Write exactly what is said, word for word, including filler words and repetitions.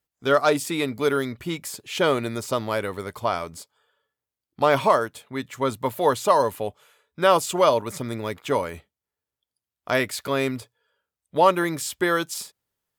Their icy and glittering peaks shone in the sunlight over the clouds. My heart, which was before sorrowful, now swelled with something like joy. I exclaimed, "Wandering spirits,